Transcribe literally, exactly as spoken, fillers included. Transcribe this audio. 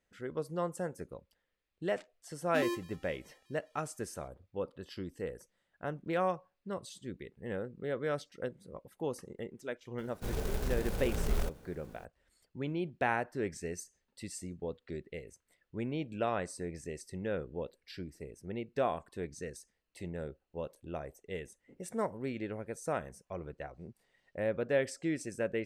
It was nonsensical. Let society debate. Let us decide what the truth is. And we are not stupid, you know. We are, we are of course, intellectual enough to know the basics of good and bad. We need bad to exist to see what good is. We need lies to exist to know what truth is. We need dark to exist to know what light is. It's not really rocket science, Oliver Dowden. Uh, but their excuse is that they